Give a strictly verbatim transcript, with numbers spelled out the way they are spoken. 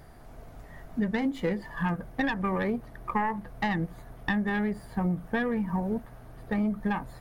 The benches have elaborate carved arms, and there is some very old stained glass.